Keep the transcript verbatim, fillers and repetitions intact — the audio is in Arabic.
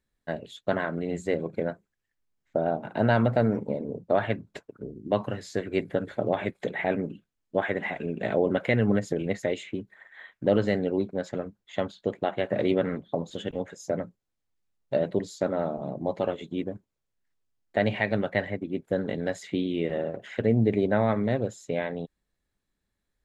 السكان عاملين ازاي وكده. فأنا عامة يعني كواحد بكره الصيف جدا، فالواحد الحال الواحد الحال أو المكان المناسب اللي نفسي أعيش فيه دولة زي النرويج مثلا. الشمس بتطلع فيها تقريبا خمستاشر يوم في السنة، آه، طول السنة مطرة شديدة. تاني حاجة المكان هادي جدا، الناس فيه فريندلي نوعا ما، بس يعني